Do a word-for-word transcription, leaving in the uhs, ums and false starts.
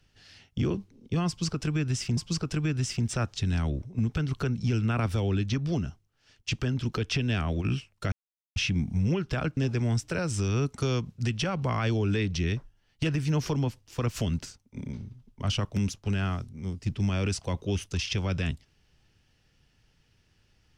Eu, eu am spus că trebuie desfințat, spus că trebuie desfințat C N A-ul, nu pentru că el n-ar avea o lege bună, ci pentru că C N A-ul, ca și multe alte, ne demonstrează că degeaba ai o lege, ea devine o formă fără fond, așa cum spunea Titu Maiorescu acum o sută și ceva de ani.